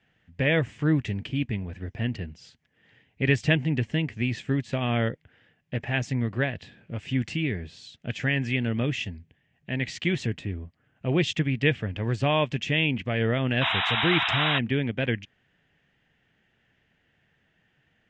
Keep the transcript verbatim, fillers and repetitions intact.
bear fruit in keeping with repentance. It is tempting to think these fruits are a passing regret, a few tears, a transient emotion, an excuse or two, a wish to be different, a resolve to change by your own efforts, a brief time doing a better job.